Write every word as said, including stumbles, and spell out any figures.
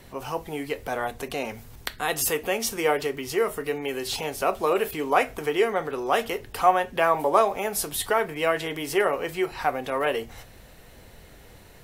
of helping you get better at the game. I had to say thanks to the R J B Zero for giving me this chance to upload. If you liked the video, remember to like it, comment down below, and subscribe to the R J B Zero if you haven't already.